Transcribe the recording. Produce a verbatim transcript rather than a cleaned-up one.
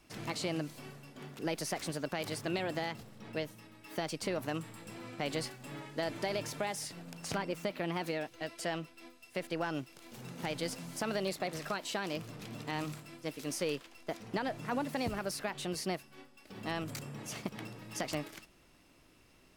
Actually, in the later sections of the pages, the Mirror there, with thirty-two of them, pages. The Daily Express, slightly thicker and heavier at um, fifty-one pages. Some of the newspapers are quite shiny, um, if you can see. That none of, I wonder if any of them have a scratch and sniff um, section.